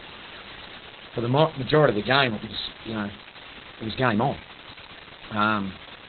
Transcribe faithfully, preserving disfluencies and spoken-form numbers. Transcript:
for the majority of the game, it was, you know, it was game on. Um,